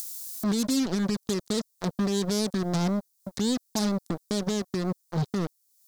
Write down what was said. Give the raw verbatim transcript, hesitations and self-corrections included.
Leading indicators of labor demand, based on survey data,